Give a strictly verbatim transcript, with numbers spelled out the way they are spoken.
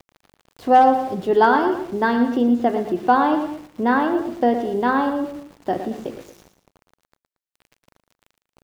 twelfth July nineteen seventy-five, nine thirty-nine thirty-six.